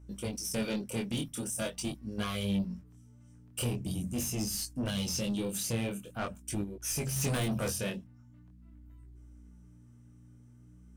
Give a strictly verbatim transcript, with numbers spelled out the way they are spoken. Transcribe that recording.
twenty-seven K B to thirty-nine K B. This is nice, and you've saved up to sixty-nine percent.